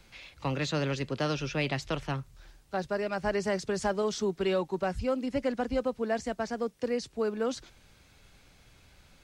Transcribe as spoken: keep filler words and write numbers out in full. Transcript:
Congreso de los Diputados, Ushuaia Astorza. Gaspar Llamazares ha expresado su preocupación. Dice que el Partido Popular se ha pasado tres pueblos